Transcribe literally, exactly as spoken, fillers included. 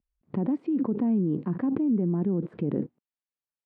正しい答えに赤ペンで丸をつける。